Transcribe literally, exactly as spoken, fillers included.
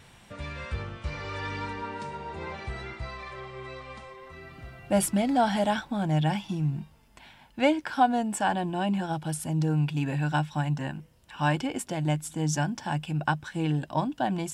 Bismillahirrahmanirrahim. Willkommen zu einer neuen Hörerpost-Sendung, liebe Hörerfreunde. Heute ist der letzte Sonntag im April und beim nächsten